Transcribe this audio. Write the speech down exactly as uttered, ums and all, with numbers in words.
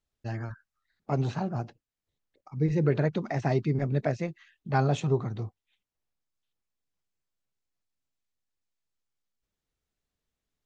जाएगा पंद्रह साल बाद। अभी से बेटर है तुम एस आई पी में अपने पैसे डालना शुरू कर दो।